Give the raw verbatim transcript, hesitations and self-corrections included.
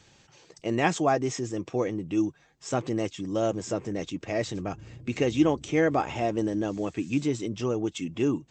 And that's why this is important to do something that you love and something that you're passionate about, because you don't care about having the number one pick. You just enjoy what you do.